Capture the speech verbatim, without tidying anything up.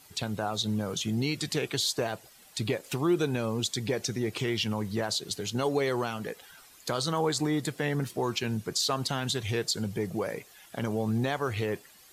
ten thousand no's. You need to take a step to get through the no's to get to the occasional yeses. There's no way around it. Doesn't always lead to fame and fortune, but sometimes it hits in a big way. And it will never hit